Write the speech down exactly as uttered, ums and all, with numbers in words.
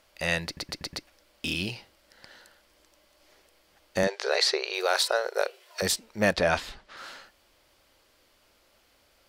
and E. And did I say E last time? That I meant F.